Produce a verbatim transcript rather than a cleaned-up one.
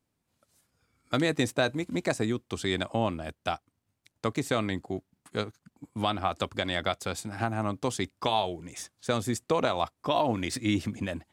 mä mietin sitä, että mikä se juttu siinä on, että toki se on niin kuin vanhaa Top Gunia katsoessa, hänhän on tosi kaunis. Se on siis todella kaunis ihminen